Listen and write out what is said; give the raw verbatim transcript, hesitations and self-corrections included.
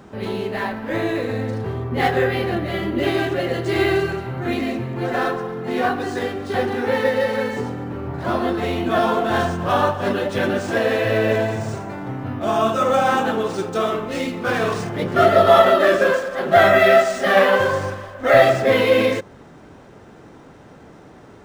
Be that rude, never even been nude with a dude, breathing without the opposite gender is commonly known as parthenogenesis. Other animals that don't need males include a lot of lizards and various snails. Praise be